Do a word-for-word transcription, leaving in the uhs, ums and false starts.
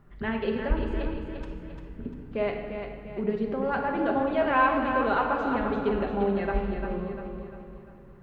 Nah kayak gitu lagi sih, kayak kayak udah ditolak tapi nggak mau nyerah gitu loh. Apa sih yang bikin nggak mau nyerah gitu?